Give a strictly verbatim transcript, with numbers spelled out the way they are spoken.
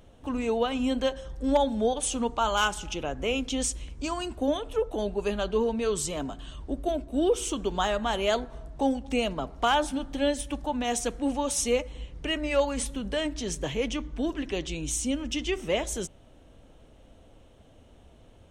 Incluiu ainda um almoço no Palácio Tiradentes e um encontro com o governador Romeu Zema. O concurso do Maio Amarelo, com o tema Paz no Trânsito Começa por Você, premiou estudantes da rede pública de ensino de diversas